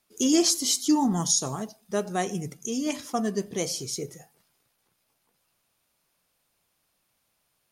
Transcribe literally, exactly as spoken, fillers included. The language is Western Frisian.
De earste stjoerman seit dat wy yn it each fan de depresje sitte.